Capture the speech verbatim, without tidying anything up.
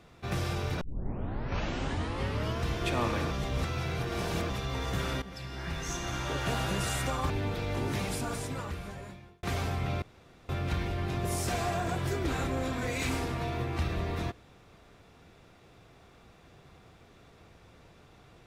Charming.